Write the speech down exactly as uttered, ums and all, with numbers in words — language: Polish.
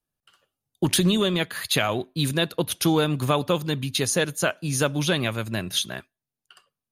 "Uczyniłem jak chciał i wnet odczułem gwałtowne bicie serca i zaburzenia wewnętrzne."